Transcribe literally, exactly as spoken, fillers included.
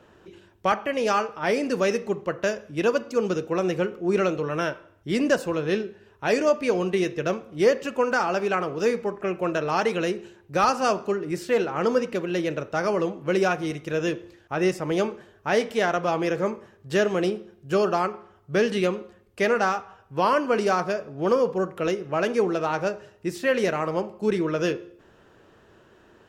பட்டினியால் ஐந்து வயதுக்குட்பட்ட இருபத்தி ஒன்பது குழந்தைகள் உயிரிழந்துள்ளன. இந்த சூழலில் ஐரோப்பிய ஒன்றியத்திடம் ஏற்றுக்கொண்ட அளவிலான உதவிப் பொருட்கள் கொண்ட லாரிகளை காசாவுக்குள் இஸ்ரேல் அனுமதிக்கவில்லை என்ற தகவலும் வெளியாகி இருக்கிறது. அதே சமயம் ஐக்கிய அரபு அமீரகம், ஜெர்மனி, ஜோர்டான், பெல்ஜியம், கனடா வான்வழியாக உணவுப் பொருட்களை வழங்கியுள்ளதாக இஸ்ரேலிய ராணுவம் கூறியுள்ளது.